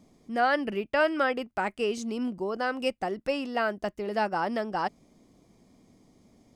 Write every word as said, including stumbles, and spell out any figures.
ನಾನ್ return ಮಾಡಿದ್ package ನಿಮ್ ಗೋದಾಮ್ಗೆ ತಲ್ಪೇ ಇಲ್ಲ ಅಂತ ತಿಳ್ದಾಗ ನಂಗ್ ಆಶ್ಚರ್ಯ ಆಗೋಯ್ತು.